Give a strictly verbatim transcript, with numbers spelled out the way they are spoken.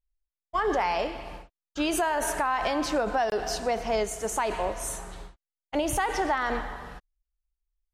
One day, Jesus got into a boat with his disciples, and he said to them,